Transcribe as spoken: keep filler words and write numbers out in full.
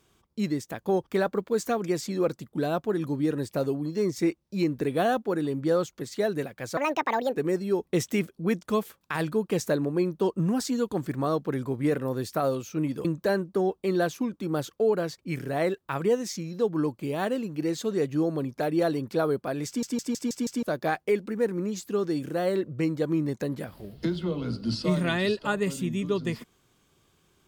y destacó que la propuesta habría sido articulada por el gobierno estadounidense y entregada por el enviado especial de la Casa Blanca para Oriente Medio, Steve Witkoff, algo que hasta el momento no ha sido confirmado por el gobierno de Estados Unidos. En tanto, en las últimas horas, Israel habría decidido bloquear el ingreso de ayuda humanitaria al enclave palestino, destaca el primer ministro de Israel, Benjamin Netanyahu. Israel ha decidido dejar